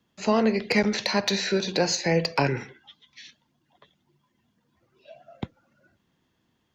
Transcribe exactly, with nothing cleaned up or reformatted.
vorne gekämpft hatte, führte das Feld an.